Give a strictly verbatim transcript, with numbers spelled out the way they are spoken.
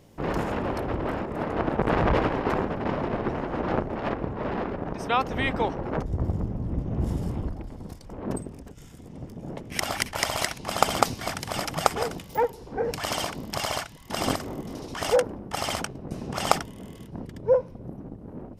Dismount the vehicle.